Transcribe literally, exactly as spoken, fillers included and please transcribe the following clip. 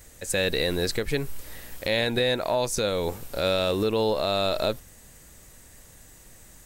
I said in the description. And then also a little uh, up